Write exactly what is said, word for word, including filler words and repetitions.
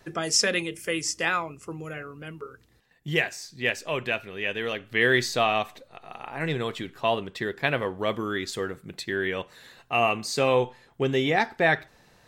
by setting it face down from what I remember. Yes, yes. Oh, definitely. Yeah, they were like very soft. Uh, I don't even know what you would call the material, kind of a rubbery sort of material. Um, so when the Yak Bak